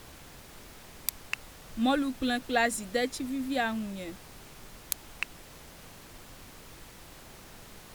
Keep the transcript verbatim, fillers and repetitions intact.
Mɔlukplẽkple azidetsi vivi ahũnye.